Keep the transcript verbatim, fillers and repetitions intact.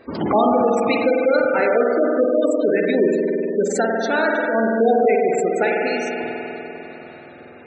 Honorable Speaker, sir, I also propose to reduce the surcharge on cooperative societies